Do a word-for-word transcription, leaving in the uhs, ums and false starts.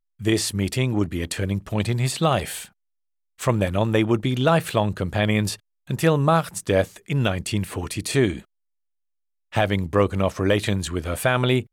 This meeting would be a turning point in his life. From then on, they would be lifelong companions until Marthe's death in nineteen forty-two. Having broken off relations with her family,